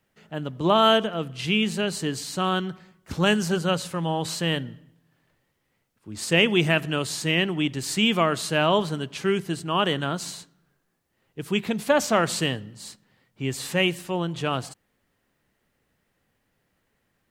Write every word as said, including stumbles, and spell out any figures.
And the blood of Jesus, his Son, cleanses us from all sin. If we say we have no sin, we deceive ourselves, and the truth is not in us. If we confess our sins, he is faithful and just